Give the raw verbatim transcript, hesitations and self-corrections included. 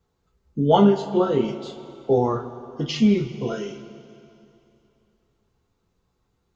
won its blades or achieved blade.